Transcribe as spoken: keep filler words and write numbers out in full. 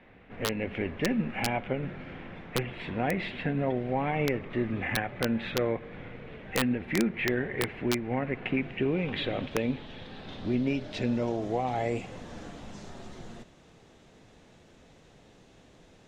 And if it didn't happen, it's nice to know why it didn't happen, so in the future, if we want to keep doing something, we need to know why